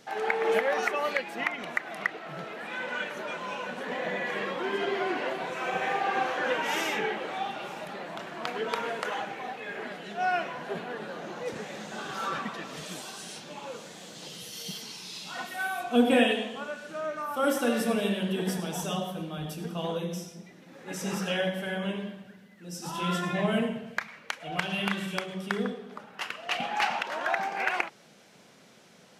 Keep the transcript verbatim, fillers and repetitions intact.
Eric's on the team. Okay, first I just want to introduce myself and my two colleagues. This is Eric Fairman, this is Jason Horn, and my name is Joe McHugh.